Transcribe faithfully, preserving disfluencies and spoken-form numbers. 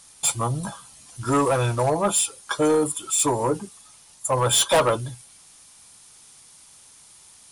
Desmond drew an enormous curved sword from a scabbard.